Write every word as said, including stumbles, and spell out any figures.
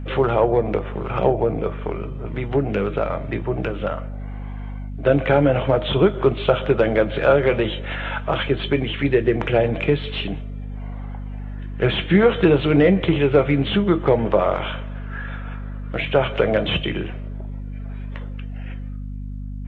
How wonderful, how wonderful, wie wundersam, wie wundersam. Dann kam er nochmal zurück und sagte dann ganz ärgerlich, ach, jetzt bin ich wieder dem kleinen Kästchen. Er spürte das Unendliche, das auf ihn zugekommen war, und starb dann ganz still.